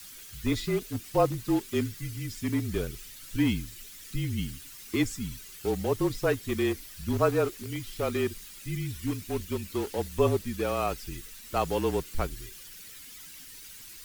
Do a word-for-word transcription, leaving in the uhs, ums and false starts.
দেশে উৎপাদিত LPG cylinder, fridge, TV, AC ও মোটরসাইকেলে দু হাজার উনিশ সালের তিরিশ জুন পর্যন্ত অব্যাহতি দেওয়া আছে, তা বলবৎ থাকবে।